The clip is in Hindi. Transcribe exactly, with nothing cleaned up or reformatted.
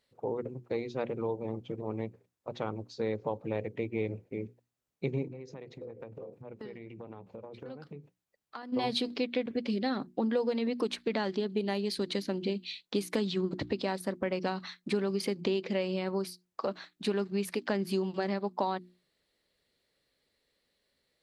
कोविड में कई सारे लोग हैं जिन्होंने अचानक से पॉपुलैरिटी गेन की। इन्हीं यही सारी चीज़ें करके घर पे रील बनाता रहा जो है ना कि तो अनएजुकेटेड भी थे ना, उन लोगों ने भी कुछ भी डाल दिया बिना ये सोचे समझे कि इसका यूथ पे क्या असर पड़ेगा। जो लोग इसे देख रहे हैं वो इसको, जो लोग भी इसके कंज्यूमर है वो कौन